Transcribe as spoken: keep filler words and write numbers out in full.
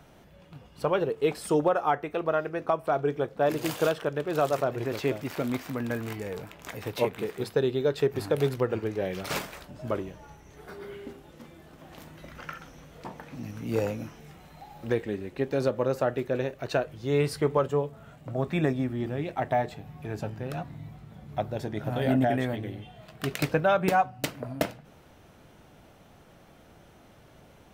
समझ रहे, एक सोबर आर्टिकल बनाने में कम फैब्रिक लगता है लेकिन क्रश करने पे ज़्यादा फैब्रिक लगता है। छः पीस का मिक्स बंडल मिल जाएगा ऐसा छः पीस, इस तरीके का छः पीस का मिक्स बंडल मिल जाएगा, बढ़िया ये आएगा, देख लीजिए कितने ज़बरदस्त आर्टिकल है। अच्छा ये इसके ऊपर जो मोती लगी हुई है ना, ये अटैच है, ये देख सकते हैं आप, अंदर से दिखा तो ये अटैच की गई है। ये कितना भी आप